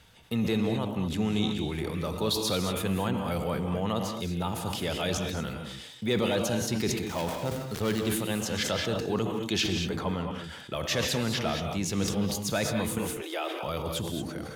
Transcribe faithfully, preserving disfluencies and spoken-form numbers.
In den Monaten Juni, Juli und August soll man für neun Euro im Monat im Nahverkehr reisen können. Wer bereits ein Ticket gekauft hat, soll die Differenz erstattet oder gutgeschrieben bekommen. Laut Schätzungen schlagen diese mit rund zwei Komma fünf Milliarden Euro zu Buche.